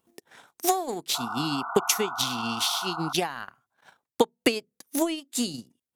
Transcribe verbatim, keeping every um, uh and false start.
武器不出于信仰，不必畏惧。